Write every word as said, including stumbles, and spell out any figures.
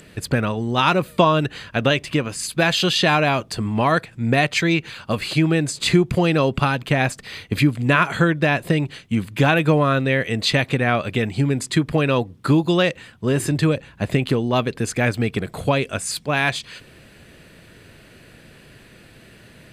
It's been a lot of fun. I'd like to give a special shout out to Mark Metry of Humans two point oh podcast. If you've not heard that thing, you've got to go on there and check it out. Again, Humans two point oh, Google it, listen to it. I think you'll love it. This guy's making a quite a splash.